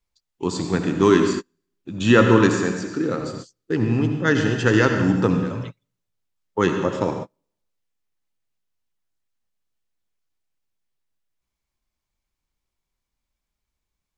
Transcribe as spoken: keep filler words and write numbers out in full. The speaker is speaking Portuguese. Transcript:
ou cinquenta e dois, de adolescentes e crianças. Tem muita gente aí adulta mesmo. Oi, pode falar.